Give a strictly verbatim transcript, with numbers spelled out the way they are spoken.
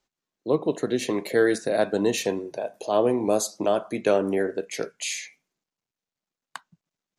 Local tradition carries the admonition that ploughing must not be done near the church.